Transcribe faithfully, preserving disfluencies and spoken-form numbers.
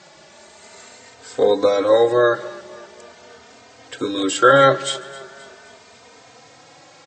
Fold that over, two loose wraps,